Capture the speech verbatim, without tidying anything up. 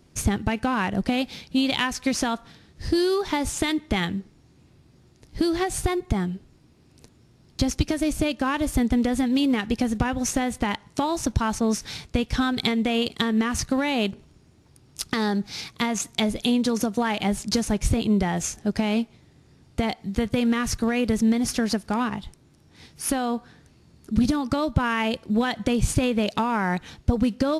sent by God, okay? You need to ask yourself, who has sent them? Who has sent them? Just because they say God has sent them doesn't mean that, because the Bible says that false apostles, they come and they uh, masquerade um, as as angels of light, as just like Satan does, okay? That, that they masquerade as ministers of God. So we don't go by what they say they are, but we go